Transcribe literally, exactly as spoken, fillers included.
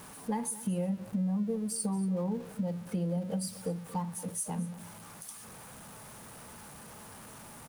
Last year, the number was so low that they let us put tax exempt.